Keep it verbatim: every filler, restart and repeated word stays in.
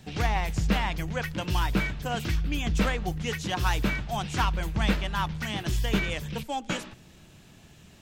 Rag, snag, and rip the mic, cause me and Dre will get you hype on top and rank, and I plan to stay there. The funkiest